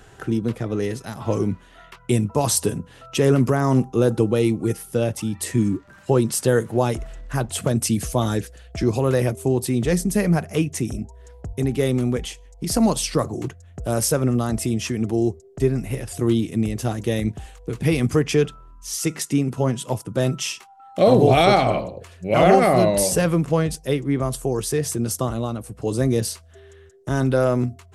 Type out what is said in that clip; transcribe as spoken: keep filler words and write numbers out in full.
Cleveland Cavaliers at home in Boston. Jaylen Brown led the way with thirty-two points. Derek White had twenty-five. Jrue Holiday had fourteen. Jason Tatum had eighteen in a game in which he somewhat struggled. Uh, seven of nineteen shooting the ball. Didn't hit a three in the entire game. But Peyton Pritchard, sixteen points off the bench. Oh, Al wow. Horford, wow. Al Horford, seven points, eight rebounds, four assists in the starting lineup for Porzingis. And um,